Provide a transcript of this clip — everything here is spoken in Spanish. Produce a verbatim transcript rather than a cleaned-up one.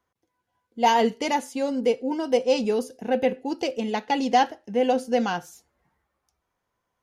La alteración de uno de ellos repercute en la calidad de los demás.